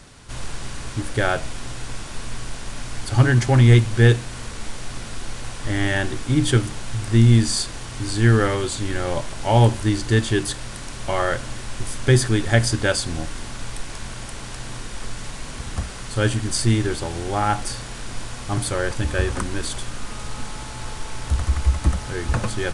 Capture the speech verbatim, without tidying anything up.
You've got it's one hundred twenty-eight bit, and each of these zeros, you know, all of these digits are it's basically hexadecimal. So as you can see, there's a lot. I'm sorry, I think I even missed. There you go. So you have